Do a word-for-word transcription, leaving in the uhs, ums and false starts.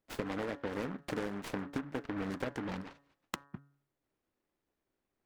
De manera coherent, creen sentit de comunitat humana.